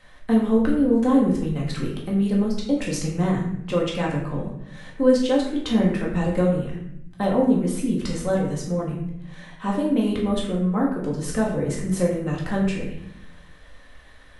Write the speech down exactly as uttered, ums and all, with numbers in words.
"I'm hoping you will dine with me next week and meet a most interesting man, George Gathercole, who has just returned from Patagonia. I only received his letter this morning, having made most remarkable discoveries concerning that country."